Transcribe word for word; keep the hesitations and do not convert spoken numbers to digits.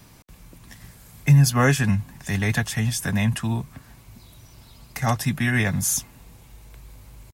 In his version, they later changed their name to Celtiberians.